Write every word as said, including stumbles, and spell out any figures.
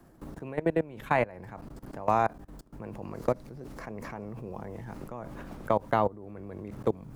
คือไม่ไม่ได้มีไข้อะไรนะครับแต่ว่ามันผมมันก็รู้สึกคันๆหัวอย่างเงี้ยครับก็เกาๆดูมันเหมือนมีตุ่ม